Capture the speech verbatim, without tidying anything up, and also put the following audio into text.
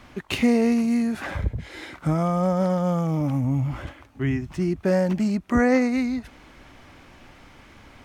the cave. Oh, breathe deep and be brave.